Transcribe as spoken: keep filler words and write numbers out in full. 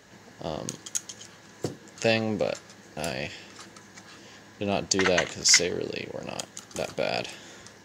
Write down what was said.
um, thing, but I did not do that because they really were not that bad.